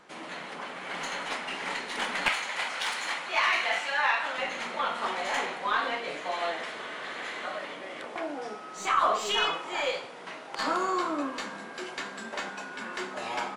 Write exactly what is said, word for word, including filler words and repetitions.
小狮子。哦。